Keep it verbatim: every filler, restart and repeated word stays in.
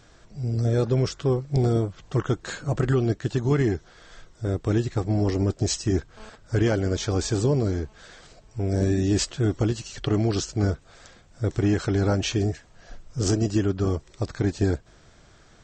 Я думаю, что только к определенной категории политиков мы можем отнести реальное начало сезона. Есть политики, которые мужественно приехали раньше, за неделю до открытия